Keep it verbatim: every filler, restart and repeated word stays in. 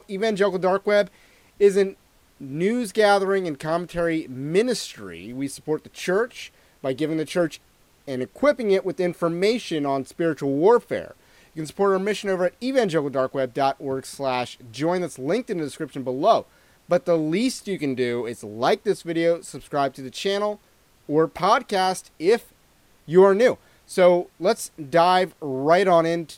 Evangelical Dark Web isn't news gathering and commentary ministry. We support the church by giving the church and equipping it with information on spiritual warfare. You can support our mission over at evangelicaldarkweb.org slash join. That's linked in the description below. But the least you can do is like this video, subscribe to the channel, or podcast if you are new. So let's dive right on into